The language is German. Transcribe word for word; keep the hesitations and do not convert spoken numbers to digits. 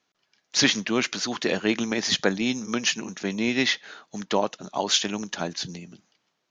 Zwischendurch besuchte er regelmäßig Berlin, München und Venedig, um dort an Ausstellungen teilzunehmen.